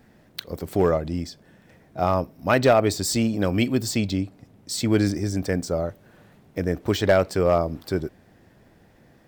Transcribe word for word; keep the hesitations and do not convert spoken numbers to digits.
or the four R Ds. Um, my job is to see, you know, meet with the C G, see what his, his intents are, and then push it out to um, to the